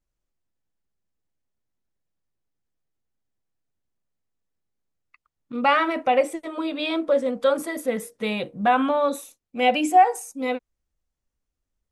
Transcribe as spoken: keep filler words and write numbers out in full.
Va, me parece muy bien, pues entonces, este, vamos, ¿me avisas? ¿Me